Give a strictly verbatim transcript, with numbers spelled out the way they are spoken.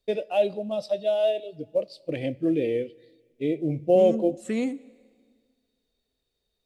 hacer algo más allá de los deportes? Por ejemplo, leer eh, un poco. Mm, sí.